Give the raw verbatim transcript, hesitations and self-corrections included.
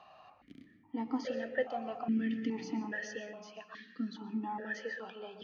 La cocina pretende convertirse en una ciencia, con sus normas y sus leyes.